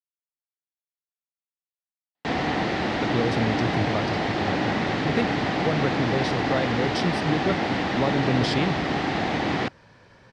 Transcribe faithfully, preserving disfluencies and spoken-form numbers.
But we also need to think about these people like that. I think one recommendation for private merchants, look up Blood in the Machine.